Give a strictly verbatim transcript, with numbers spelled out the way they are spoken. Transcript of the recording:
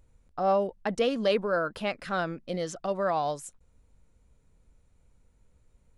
Oh, a day laborer can't come in his overalls.